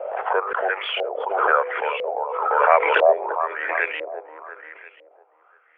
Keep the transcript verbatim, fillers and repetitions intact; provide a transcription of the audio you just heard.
Haben